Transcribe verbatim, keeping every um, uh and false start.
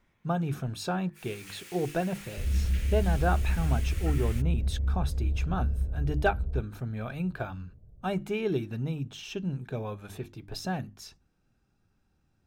money from side gigs or benefits. Then add up how much all your needs cost each month and deduct them from your income. Ideally, the needs shouldn't go over fifty percent.